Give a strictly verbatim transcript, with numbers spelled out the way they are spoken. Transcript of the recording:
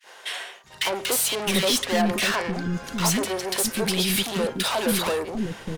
ein bisschen gerecht werden kann. Außerdem sind es wirklich viele tolle Folgen.